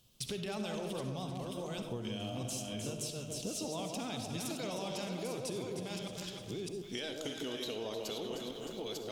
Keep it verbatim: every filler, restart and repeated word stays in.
It's been down there over a month. Yeah, that's, that's, that's, that's a long time. You still got a long time to go, too. Yeah, it could go till October.